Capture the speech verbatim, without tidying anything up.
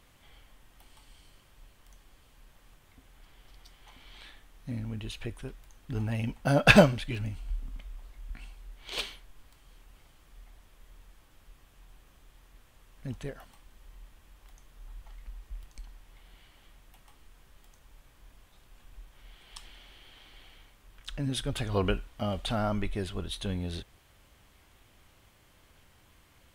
And we just pick the, the name, uh, excuse me. Right there. And this is going to take a little bit of time because what it's doing is